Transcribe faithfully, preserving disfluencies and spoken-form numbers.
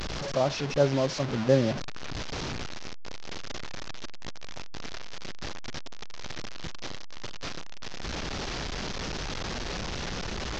عشرة مش لازمة اصلا في الدنيا.